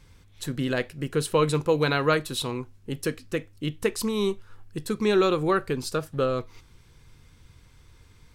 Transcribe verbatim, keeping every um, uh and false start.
to be like, because for example, when I write a song, it took take, it takes me it took me a lot of work and stuff, but